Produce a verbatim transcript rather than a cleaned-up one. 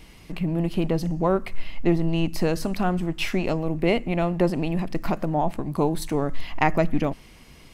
communicate doesn't work, there's a need to sometimes retreat a little bit. You know, doesn't mean you have to cut them off or ghost or act like you don't